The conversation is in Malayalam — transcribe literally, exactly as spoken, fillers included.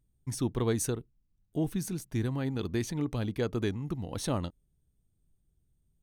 സൂപ്പർവൈസർ ഓഫീസിൽ സ്ഥിരമായി നിർദ്ദേശങ്ങൾ പാലിക്കാത്തത് എന്ത് മോശാണ്.